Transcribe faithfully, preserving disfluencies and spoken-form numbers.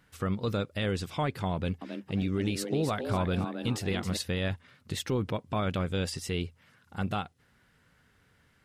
from other areas of high carbon, and you release all that carbon into the atmosphere, destroy biodiversity, and that